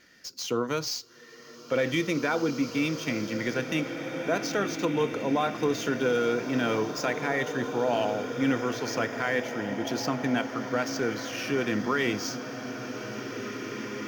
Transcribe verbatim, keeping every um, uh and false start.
service. But I do think that would be game changing, because I think that starts to look a lot closer to, you know, psychiatry for all, universal psychiatry, which is something that progressives should embrace.